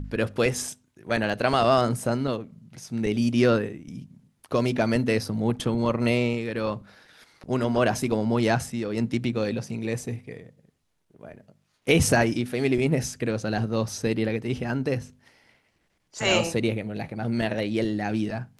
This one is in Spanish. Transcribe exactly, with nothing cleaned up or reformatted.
pero después, bueno, la trama va avanzando, es un delirio de- y cómicamente eso, mucho humor negro, un humor así como muy ácido, bien típico de los ingleses que, bueno, esa y Family Business creo que son las dos series, la que te dije antes, son las dos Sí. series que, las que más me reí en la vida.